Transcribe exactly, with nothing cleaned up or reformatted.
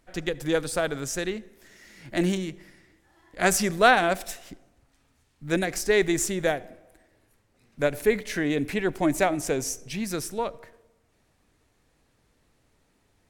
to get to the other side of the city. And he, as he left, the next day they see that, that fig tree, and Peter points out and says, Jesus, look.